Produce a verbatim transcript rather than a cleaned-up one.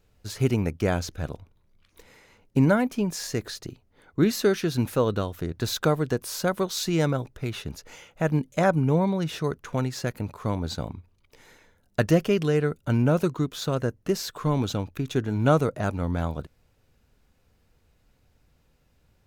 was hitting the gas pedal. In nineteen sixty, researchers in Philadelphia discovered that several C M L patients had an abnormally short twenty-second chromosome. A decade later, another group saw that this chromosome featured another abnormality.